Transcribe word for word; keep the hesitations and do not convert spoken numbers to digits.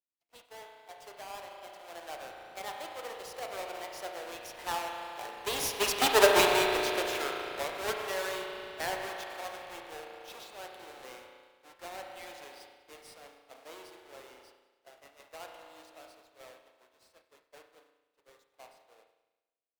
people to God and, and to one another. And I think we're going to discover over the next several weeks how uh, these, these people that we meet in Scripture are ordinary, average, common people, just like you and me, who God uses in some amazing ways, uh, and, and God can use us as well if we're just simply open to those possibilities.